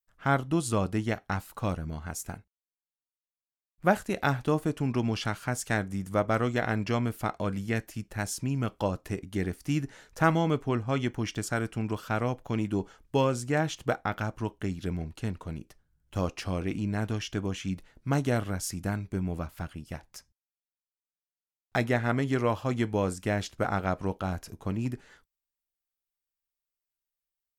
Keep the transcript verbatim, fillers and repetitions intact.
هر دو زاده افکار ما هستند. وقتی اهدافتون رو مشخص کردید و برای انجام فعالیتی تصمیم قاطع گرفتید، تمام پل‌های پشت سرتون رو خراب کنید و بازگشت به عقب رو غیر ممکن کنید تا چاره‌ای نداشته باشید مگر رسیدن به موفقیت. اگه همه راه‌های بازگشت به عقب رو قطع کنید،